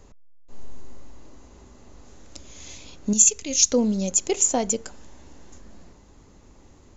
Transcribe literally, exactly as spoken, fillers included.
не секрет что у меня теперь в садик